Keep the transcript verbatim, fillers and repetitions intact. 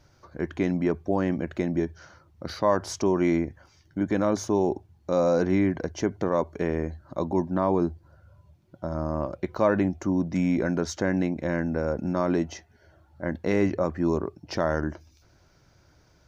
it can be a poem, it can be a, a short story. You can also uh, read a chapter of a, a good novel uh, according to the understanding and uh, knowledge and age of your child.